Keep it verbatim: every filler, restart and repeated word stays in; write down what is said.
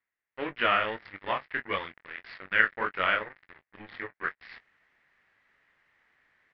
Oh, Giles, you've lost your dwelling place, and therefore, Giles, you'll lose your grace.